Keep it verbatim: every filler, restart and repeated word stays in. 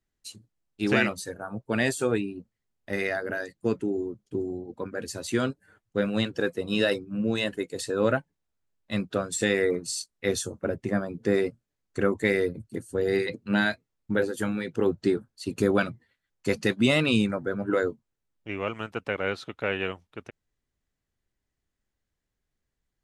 Sí. Y Sí, bueno, cerramos con eso y eh, agradezco tu, tu conversación. Fue muy entretenida y muy enriquecedora. Entonces, eso, prácticamente creo que, que fue una conversación muy productiva. Así que bueno, que estés bien y nos vemos luego. igualmente te agradezco, caballero. Que